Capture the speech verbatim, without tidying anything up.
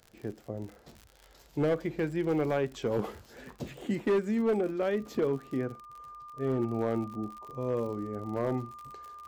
Kid one. No, he has even a light show. He has even a light show here. And one book. Oh yeah, mom.